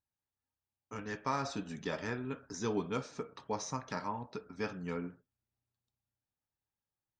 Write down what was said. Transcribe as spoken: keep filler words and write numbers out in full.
un impasse du Garel, zéro neuf, trois cent quarante Verniolle